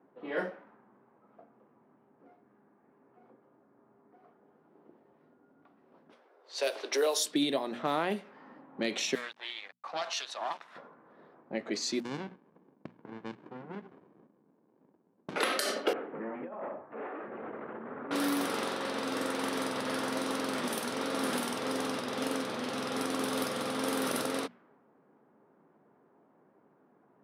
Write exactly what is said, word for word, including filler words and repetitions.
here. Set the drill speed on high. Make sure the clutch is off, like we see. There we go.